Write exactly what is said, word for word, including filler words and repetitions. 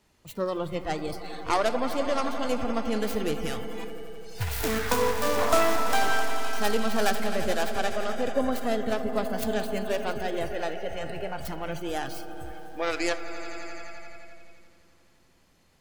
Todos los detalles. Ahora, como siempre, vamos con la información de servicio. Salimos a las carreteras para conocer cómo está el tráfico a estas horas. Centro de pantallas de la D G T. Enrique Marchán, buenos días. Buenos días.